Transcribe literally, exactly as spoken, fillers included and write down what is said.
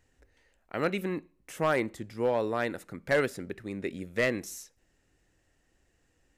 I'm not even trying to draw a line of comparison between the events